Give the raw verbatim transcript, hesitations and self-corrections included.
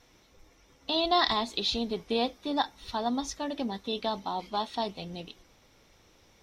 އޭނާ އައިސް އިށީނދެ ދެއެއްތިލަ ފަލަމަސްކަޑުގެ މަތީގައި ބާއްވައިފައި ދެންނެވި